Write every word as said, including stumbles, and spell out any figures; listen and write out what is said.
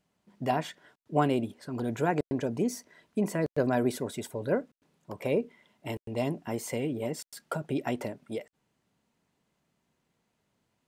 dash one eighty. So I'm going to drag and drop this inside of my resources folder, okay, and then I say yes, copy item, yes.